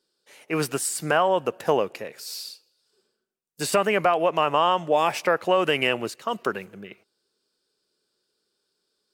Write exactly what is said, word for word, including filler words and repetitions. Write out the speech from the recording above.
It was the smell of the pillowcase. Just something about what my mom washed our clothing in was comforting to me.